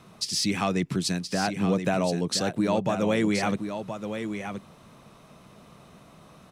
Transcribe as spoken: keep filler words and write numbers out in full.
to see how they present that and what that all looks like. We all, by the way, we have a, we all, by the way, we have a